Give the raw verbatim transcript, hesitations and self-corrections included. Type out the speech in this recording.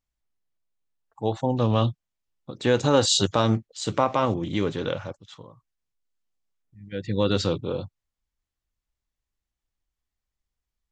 国风的吗？我觉得他的十班十八般武艺，我觉得还不错。你有没有听过这首歌？